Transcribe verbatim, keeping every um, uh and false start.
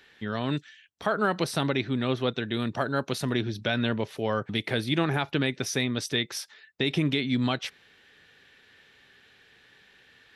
your own. Partner up with somebody who knows what they're doing. Partner up with somebody who's been there before, because you don't have to make the same mistakes. They can get you much